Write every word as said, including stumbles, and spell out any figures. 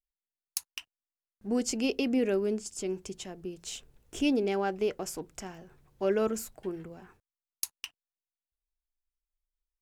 Buchgi ibiro winj chieng' tich abich. Kiny ne wadhi osuptal, olor skundwa.